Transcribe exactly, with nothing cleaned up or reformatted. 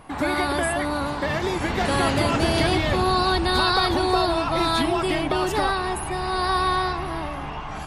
पहली विकेट का स्वागत करिए।